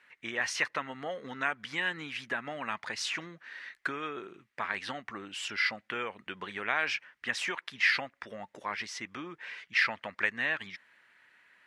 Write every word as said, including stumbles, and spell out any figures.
Et à certains moments, on a bien évidemment l'impression que, par exemple, ce chanteur de briolage, bien sûr qu'il chante pour encourager ses bœufs, il chante en plein air, il